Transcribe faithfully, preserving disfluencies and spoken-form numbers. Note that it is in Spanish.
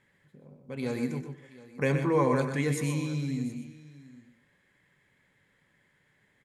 variadito. Por ejemplo, ahora estoy así